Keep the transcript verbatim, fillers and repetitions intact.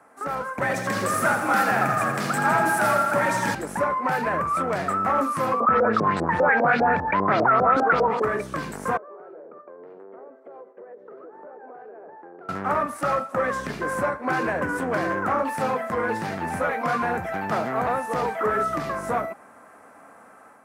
So fresh, you can suck my nuts. I'm so fresh, you can suck my nuts. Sweat. I'm so fresh, you can suck my nuts. I'm so fresh, you can suck my nuts. I'm so fresh, you can suck my nuts. Sweat. I'm so fresh, you can suck my nuts. I'm so fresh, you can suck.